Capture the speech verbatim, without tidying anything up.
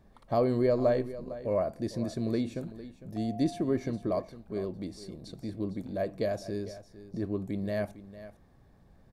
how in real life, or at least in the simulation, the distribution plot will be seen. So this will be light gases, this will be N A F,